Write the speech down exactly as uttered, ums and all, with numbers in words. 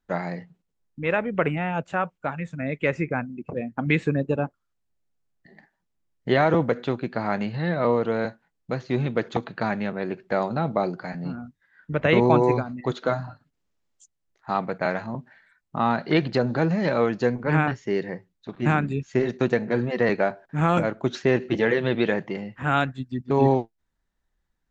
रहा है। मेरा भी बढ़िया है। अच्छा, आप कहानी सुनाइए, कैसी कहानी लिख रहे हैं, हम भी सुने जरा। यार वो बच्चों की कहानी है, और अ, बस यूं ही बच्चों की कहानियां मैं लिखता हूँ ना, बाल कहानी। हाँ, बताइए कौन सी तो कहानी है। कुछ का, हाँ बता रहा हूँ। आ, एक जंगल है और जंगल में हाँ। शेर है। क्योंकि हाँ जी। शेर तो जंगल में रहेगा, हाँ। और कुछ शेर पिंजड़े में भी रहते हैं। हाँ जी जी जी जी। तो